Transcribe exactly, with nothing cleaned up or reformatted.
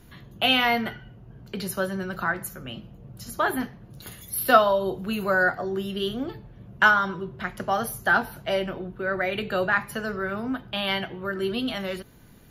And it just wasn't in the cards for me. It just wasn't. So we were leaving. Um, we packed up all the stuff and we were ready to go back to the room, and we're leaving, and there's